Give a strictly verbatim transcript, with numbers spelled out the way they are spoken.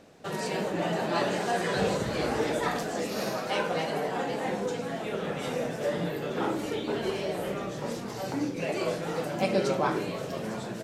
Eccoci qua.